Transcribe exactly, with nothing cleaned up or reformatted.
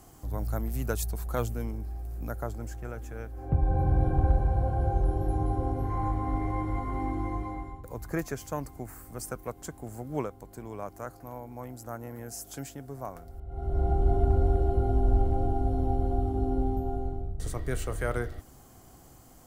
Odłamkami widać to w każdym, na każdym szkielecie. Odkrycie szczątków Westerplatczyków w ogóle po tylu latach, no moim zdaniem jest czymś niebywałym. To są pierwsze ofiary